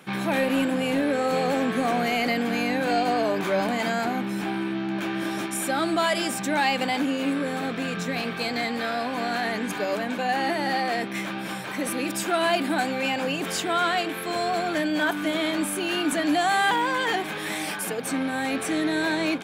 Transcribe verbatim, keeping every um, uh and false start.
Partying, we're all going and we're all growing up. Somebody's driving and he will be drinking and no one's going back. Cause we've tried hungry and we've tried full and nothing seems enough. So tonight, tonight